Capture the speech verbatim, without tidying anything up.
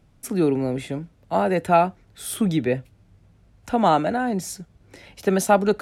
Nasıl yorumlamışım? Adeta su gibi. Tamamen aynısı. İşte mesela burada